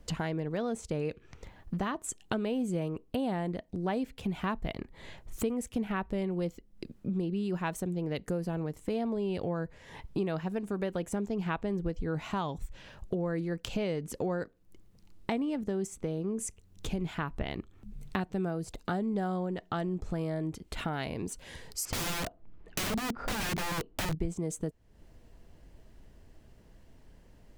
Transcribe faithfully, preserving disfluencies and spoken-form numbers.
time in real estate, that's amazing. And life can happen. Things can happen with, maybe you have something that goes on with family, or, you know, heaven forbid, like something happens with your health or your kids, or any of those things can happen at the most unknown, unplanned times. So I'm creating a business that's